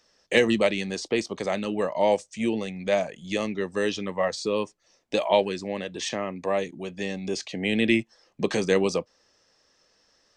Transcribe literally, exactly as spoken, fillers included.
everybody in this space, because I know we're all fueling that younger version of ourselves that always wanted to shine bright within this community, because there was a